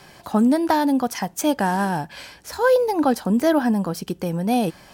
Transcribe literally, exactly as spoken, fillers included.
걷는다는 것 자체가 서 있는 걸 전제로 하는 것이기 때문에